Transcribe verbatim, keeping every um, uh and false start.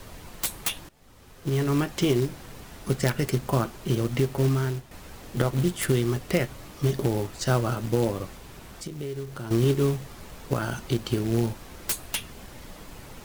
Miano matin ochake kikot e odeko man dok bichwe matek me o sawa aboro tibedo kangido wa itiwo